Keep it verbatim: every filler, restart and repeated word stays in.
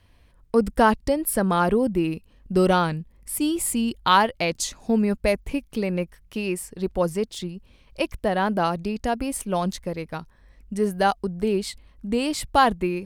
ਉਦਘਾਟਨ ਸਮਾਰੋਹ ਦੇ ਦੌਰਾਨ ਸੀਸੀਆਰਐਚ ਹੋਮਿਓਪੇਥਿਕ ਕਲੀਨਿਕ ਕੇਸ ਰਿਪਾਜ਼ਿਟਰੀ ਇੱਕ ਤਰ੍ਹਾਂ ਦਾ ਡੇਟਾਬੇਸ ਲਾਂਚ ਕਰੇਗਾ, ਜਿਸ ਦਾ ਉਦੇਸ਼ ਦੇਸ਼ ਭਰ ਦੇ